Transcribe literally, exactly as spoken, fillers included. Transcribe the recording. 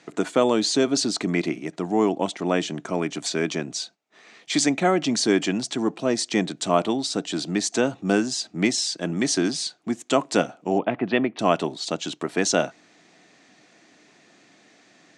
of the Fellow Services Committee at the Royal Australasian College of Surgeons. She's encouraging surgeons to replace gender titles such as Mister, Miz, Miss and Missus with Doctor or academic titles such as Professor.